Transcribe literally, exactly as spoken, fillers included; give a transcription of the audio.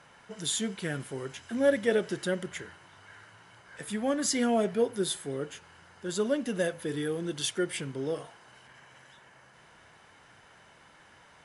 the soup can forge and let it get up to temperature. If you want to see how I built this forge, there's a link to that video in the description below.